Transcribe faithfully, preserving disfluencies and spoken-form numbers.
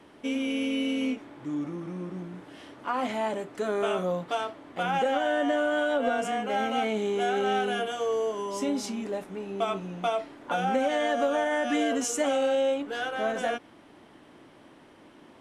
I had a girl, and her name wasn't name. Since she left me, I'll never be the same. 'Cause I